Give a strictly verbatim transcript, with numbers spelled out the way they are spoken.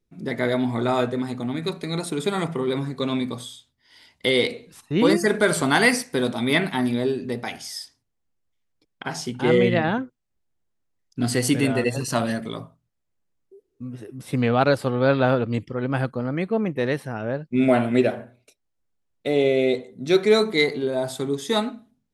Ya que habíamos hablado de temas económicos, tengo la solución a los problemas económicos. Eh, pueden ¿Sí? ser personales, pero también a nivel de país. Así Ah, que mira, no sé si te pero a interesa ver, saberlo. si me va a resolver la- mis problemas económicos, me interesa, a ver. Bueno, mira, eh, yo creo que la solución